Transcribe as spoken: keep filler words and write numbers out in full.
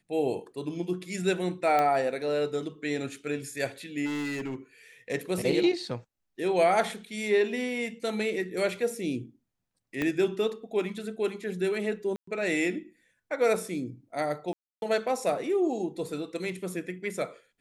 Pô, todo mundo quis levantar, era a galera dando pênalti pra ele ser artilheiro. É tipo assim, É eu, isso. eu acho que ele também, eu acho que assim, ele deu tanto pro Corinthians e o Corinthians deu em retorno pra ele. Agora assim, a comissão vai passar. E o torcedor também, tipo assim, tem que pensar,